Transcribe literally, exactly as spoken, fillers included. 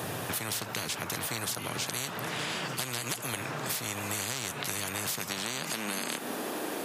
ألفين وستة عشر حتى ألفين وسبعة وعشرين أن نؤمن في نهاية يعني الاستراتيجية أن